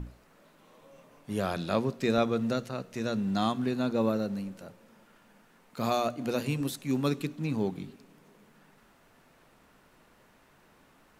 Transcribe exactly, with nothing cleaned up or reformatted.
या अल्लाह वो तेरा बंदा था, तेरा नाम लेना गवारा नहीं था। कहा इब्राहीम उसकी उम्र कितनी होगी?